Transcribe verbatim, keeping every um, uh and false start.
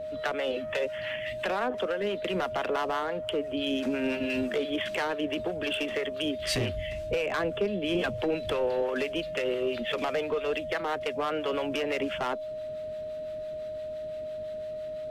Tra l'altro lei prima parlava anche di mh, degli scavi di pubblici servizi, sì. E anche lì appunto le ditte insomma vengono richiamate quando non viene rifatto